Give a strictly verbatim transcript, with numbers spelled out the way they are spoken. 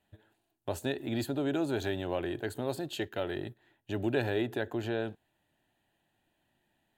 vlastně i když jsme to video zveřejňovali, tak jsme vlastně čekali, že bude hejt jakože